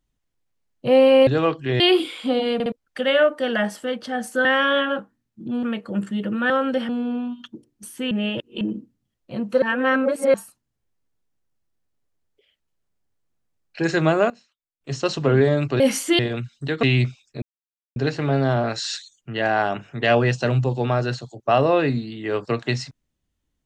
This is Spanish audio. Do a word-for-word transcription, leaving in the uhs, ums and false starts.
Eh, Yo creo que sí, eh, creo que las fechas son, me confirmaron, de, sí, en- entre meses. tres semanas está súper bien. Pues Eh, sí, eh, yo creo que sí, en tres semanas ya, ya voy a estar un poco más desocupado y yo creo que sí